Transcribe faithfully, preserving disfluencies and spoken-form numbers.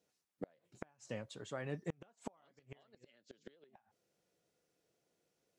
right. fast answers, right? And, and thus far, I've been hearing honest answers, really. Yeah.